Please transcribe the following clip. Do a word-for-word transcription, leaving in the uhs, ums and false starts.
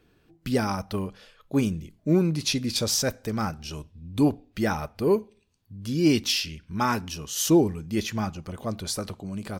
doppiato, quindi undici diciassette maggio doppiato, dieci maggio, solo il dieci maggio per quanto è stato comunicato